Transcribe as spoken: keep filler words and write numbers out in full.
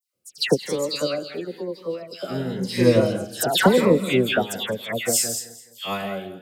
ちょっと騒がしいところを通ってた。うん。Yeah. It's kind of feel bad, but I guess I